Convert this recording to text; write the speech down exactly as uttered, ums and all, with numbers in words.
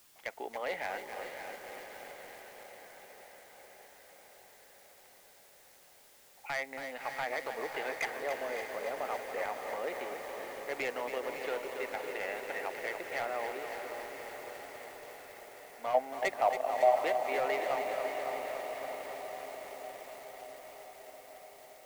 Nhạc cụ mới hả? Hai học hai cái cùng một lúc thì hơi căng với ông ơi, còn nếu mà học để học mới thì cái piano tôi vẫn chưa tự tin lắm để có thể học cái tiếp theo đâu. Mà ông thích học, ông biết violin không?